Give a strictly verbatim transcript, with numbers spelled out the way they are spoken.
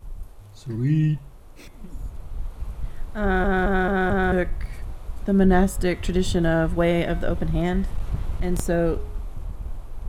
Sweet. Uh, the monastic tradition of way of the open hand. And so